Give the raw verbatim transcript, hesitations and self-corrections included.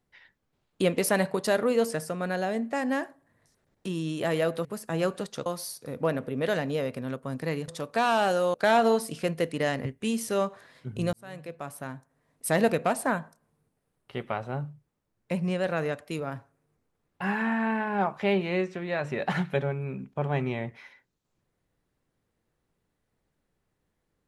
Y empiezan a escuchar ruidos, se asoman a la ventana y hay autos, pues hay autos chocados. Eh, bueno, primero la nieve, que no lo pueden creer, y chocados, chocados y gente tirada en el piso y no Ujú. saben qué pasa. ¿Sabes lo que pasa? ¿Qué pasa? Es nieve radioactiva. Ah, ok, es lluvia ácida, pero en forma de nieve.